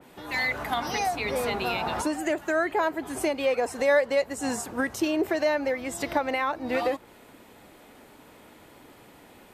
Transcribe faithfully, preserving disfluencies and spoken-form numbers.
Third conference here in San Diego. So this is their third conference in San Diego. So they're, they're this is routine for them. They're used to coming out and doing their